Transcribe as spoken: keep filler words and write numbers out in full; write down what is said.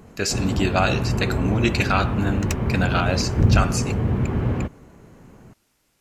des in die Gewalt der Kommune geratenen Generals Chanzy.